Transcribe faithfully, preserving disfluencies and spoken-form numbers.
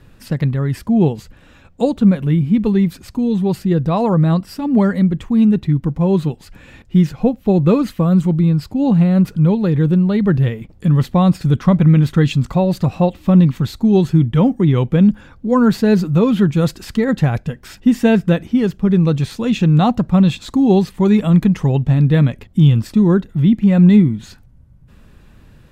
secondary schools. Ultimately, he believes schools will see a dollar amount somewhere in between the two proposals. He's hopeful those funds will be in school hands no later than Labor Day. In response to the Trump administration's calls to halt funding for schools who don't reopen, Warner says those are just scare tactics. He says that he has put in legislation not to punish schools for the uncontrolled pandemic. Ian Stewart, V P M News.